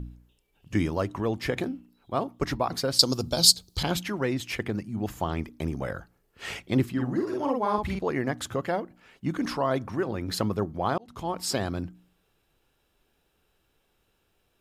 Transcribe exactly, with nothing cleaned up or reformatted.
Do you like grilled chicken? Well, ButcherBox has some of the best pasture-raised chicken that you will find anywhere. And if you really want to wow people at your next cookout, you can try grilling some of their wild-caught salmon